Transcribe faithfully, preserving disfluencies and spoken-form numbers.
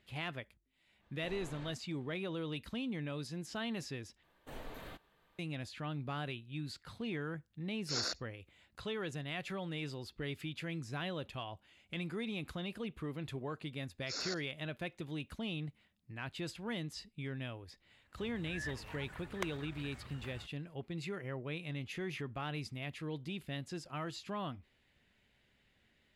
havoc. That is, unless you regularly clean your nose and sinuses. In a strong body, use Xlear nasal spray. Xlear is a natural nasal spray featuring xylitol, an ingredient clinically proven to work against bacteria and effectively clean, not just rinse, your nose. Xlear nasal spray quickly alleviates congestion, opens your airway, and ensures your body's natural defenses are strong.